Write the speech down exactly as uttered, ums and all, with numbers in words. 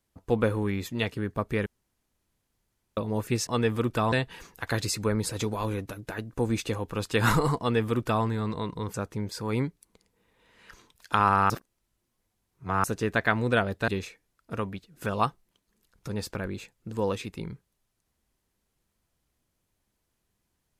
pobehujú nejaký papier home office, on je brutálne a každý si bude mysleť, že wow, že da, da, povýšte ho proste, on je brutálny, on, on, on za tým svojím. A má sa tie taká múdra veta, ideš robiť veľa, to nespravíš dôležitým.